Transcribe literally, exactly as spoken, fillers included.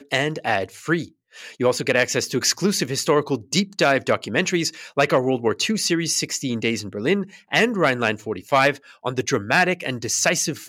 and ad-free. You also get access to exclusive historical deep dive documentaries like our World War Two series sixteen Days in Berlin and Rhineland forty-five on the dramatic and decisive